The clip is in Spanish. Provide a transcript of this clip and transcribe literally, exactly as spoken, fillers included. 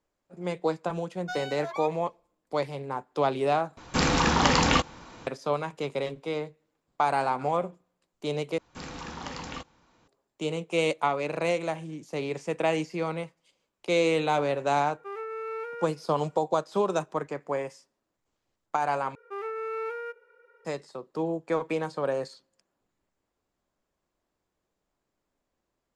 me cuesta mucho entender cómo, pues en la actualidad, personas que creen que para el amor tiene que, tienen que haber reglas y seguirse tradiciones que la verdad pues son un poco absurdas, porque pues para el amor sexo. ¿Tú qué opinas sobre eso?